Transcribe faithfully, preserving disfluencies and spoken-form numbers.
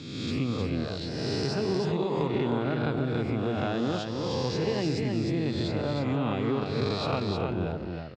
Es algo lógico porque la naranja cumple cincuenta años, o sería institución necesitada de una mayor respaldo popular.